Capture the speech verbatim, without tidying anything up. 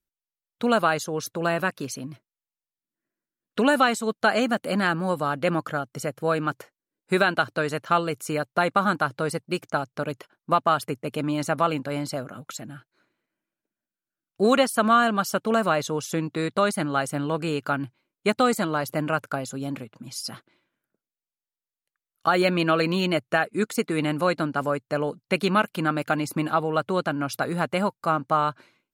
Tulevaisuus tulee väkisin. Tulevaisuutta eivät enää muovaa demokraattiset voimat, hyväntahtoiset hallitsijat tai pahantahtoiset diktaattorit vapaasti tekemiensä valintojen seurauksena. Uudessa maailmassa tulevaisuus syntyy toisenlaisen logiikan ja toisenlaisten ratkaisujen rytmissä. Aiemmin oli niin, että yksityinen voitontavoittelu teki markkinamekanismin avulla tuotannosta yhä tehokkaampaa